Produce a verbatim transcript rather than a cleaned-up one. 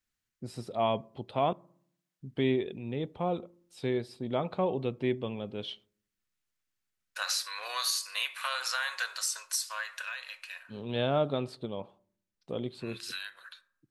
Ist es A. Bhutan, B. Nepal, C. Sri Lanka oder D. Bangladesch? Das muss Nepal sein, denn das sind zwei Dreiecke. Ja, ganz genau. Da liegst du Hm, richtig. Sehr gut.